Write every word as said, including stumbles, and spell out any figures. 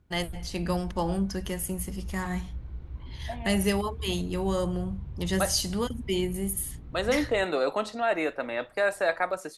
né? Chega um ponto que assim você fica, ai. É. Mas eu amei, eu amo. Eu já Mas, assisti duas vezes. mas eu entendo, eu continuaria também. É porque você acaba assistindo